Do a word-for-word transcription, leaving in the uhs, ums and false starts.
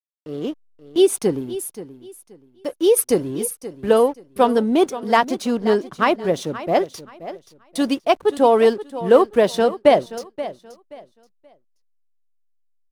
A. Easterlies. The easterlies blow from the mid-latitudinal high-pressure belt to the equatorial low-pressure belt.